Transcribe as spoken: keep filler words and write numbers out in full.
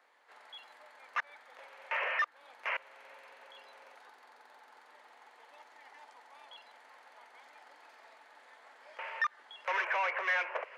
Somebody calling command.